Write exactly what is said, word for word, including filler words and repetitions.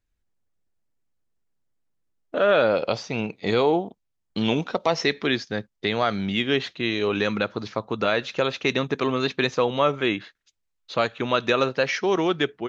É, assim, eu nunca passei por isso, né? Tenho amigas que eu lembro da época da faculdade que elas queriam ter pelo menos a experiência uma vez. Só que uma delas até chorou